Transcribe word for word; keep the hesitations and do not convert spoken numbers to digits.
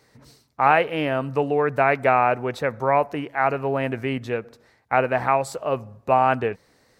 I am the Lord thy God, which have brought thee out of the land of Egypt, out of the house of bondage.